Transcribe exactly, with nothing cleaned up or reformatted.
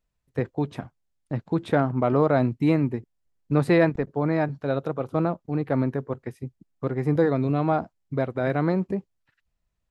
te escucha, escucha, valora, entiende. No se antepone ante la otra persona únicamente porque sí. Porque siento que cuando uno ama verdaderamente,